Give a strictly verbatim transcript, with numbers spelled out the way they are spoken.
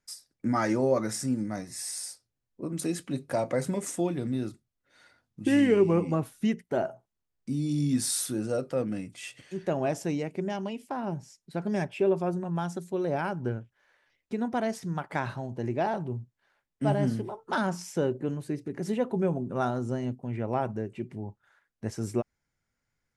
maior, assim, mas eu não sei explicar, parece uma folha mesmo. Sim, é uma, uma De. fita. Isso, exatamente. Então, essa aí é a que minha mãe faz. Só que a minha tia, ela faz uma massa folheada que não parece macarrão, tá ligado? Parece Uhum. uma massa, que eu não sei explicar. Você já comeu lasanha congelada? Tipo, dessas